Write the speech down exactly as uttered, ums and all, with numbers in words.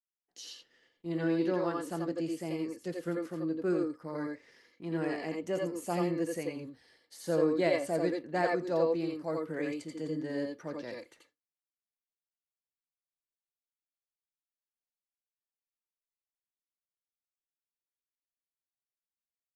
You know, you don't want somebody saying it's different from the book, or, you know, it, it doesn't sound the same. So yes, I would, that would all be incorporated in the project.